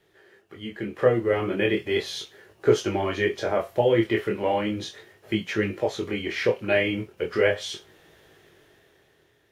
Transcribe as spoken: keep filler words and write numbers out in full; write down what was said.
But you can program and edit this, customize it to have five different lines featuring possibly your shop name, address,